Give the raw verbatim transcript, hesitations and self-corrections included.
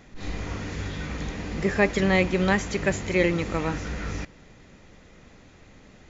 дыхательная гимнастика стрельникова